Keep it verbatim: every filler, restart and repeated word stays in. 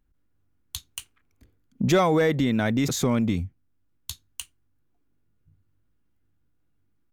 John wedding na dis sunday.